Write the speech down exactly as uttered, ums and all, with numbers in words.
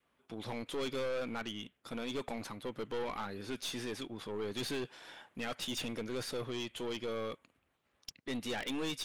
补充做一个哪里可能一个工厂做背包啊，也是其实也是无所谓的，就是你要提前跟这个社会做一个边界啊，因为其